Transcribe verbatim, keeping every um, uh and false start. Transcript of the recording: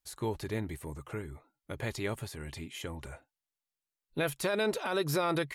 escorted in before the crew, a petty officer at each shoulder. "Lieutenant Alexander